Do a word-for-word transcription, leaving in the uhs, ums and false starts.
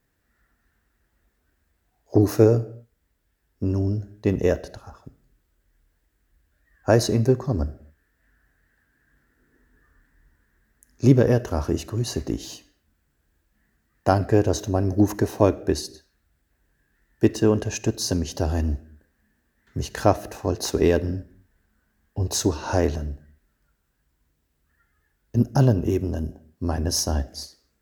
Rufe nun den Erddrachen. Heiße ihn willkommen. Lieber Erddrache, ich grüße dich. Danke, dass du meinem Ruf gefolgt bist. Bitte unterstütze mich darin, mich kraftvoll zu erden und zu heilen. In allen Ebenen meines Seins.